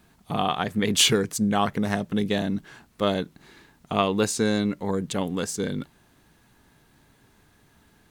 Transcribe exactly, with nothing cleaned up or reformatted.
Uh, I've made sure it's not going to happen again, but uh, listen or don't listen.